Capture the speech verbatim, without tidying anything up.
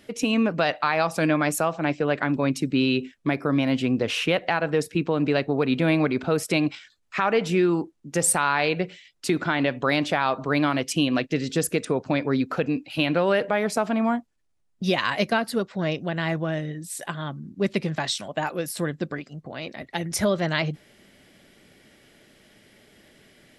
the team, but I also know myself, and I feel like I'm going to be micromanaging the shit out of those people and be like, well, what are you doing? What are you posting? How did you decide to kind of branch out, bring on a team? Like, did it just get to a point where you couldn't handle it by yourself anymore? Yeah, it got to a point when I was um, with the confessional. That was sort of the breaking point. I, until then, I had